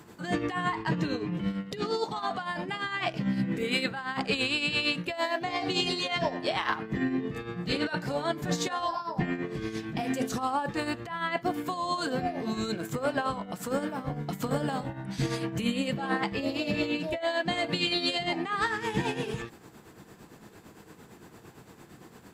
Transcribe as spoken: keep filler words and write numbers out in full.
the dag du, du råber nej. Det var ikke med vilje, yeah. Det var kun for sjov, at jeg trådte dig på foden, uden at få lov, og få lov, og få lov. Det var ikke med vilje, nej.